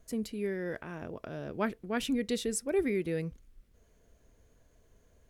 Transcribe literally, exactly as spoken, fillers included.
to your uh, uh, wash- washing your dishes, whatever you're doing.